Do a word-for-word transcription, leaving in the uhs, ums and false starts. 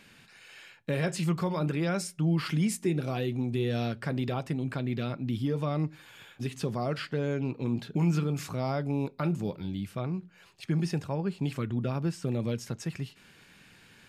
Äh, herzlich willkommen, Andreas. Du schließt den Reigen der Kandidatinnen und Kandidaten, die hier waren, sich zur Wahl stellen und unseren Fragen Antworten liefern. Ich bin ein bisschen traurig, nicht weil du da bist, sondern weil es tatsächlich